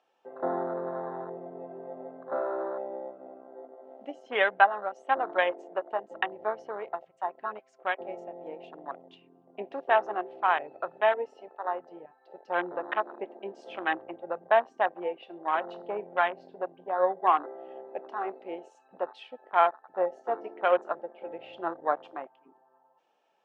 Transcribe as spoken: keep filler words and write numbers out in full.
This year, Bellenrose celebrates the tenth anniversary of its iconic square case aviation watch. In two thousand five, a very simple idea to turn the cockpit instrument into the best aviation watch gave rise to the B R O one, a timepiece that shook up the aesthetic codes of the traditional watchmaking.